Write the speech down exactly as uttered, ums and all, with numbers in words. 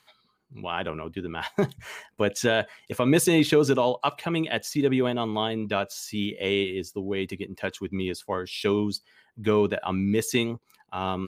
well, I don't know, do the math. But uh, if I'm missing any shows at all, upcoming at c w n online dot c a is the way to get in touch with me as far as shows go that I'm missing. Um,